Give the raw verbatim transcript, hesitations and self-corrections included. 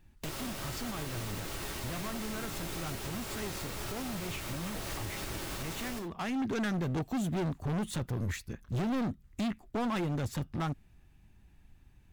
Ekim-Kasım aylarında yabancılara satılan konut sayısı on beş bini aştı. Geçen yıl aynı dönemde dokuz bin konut satılmıştı. Yılın ilk on ayında satılan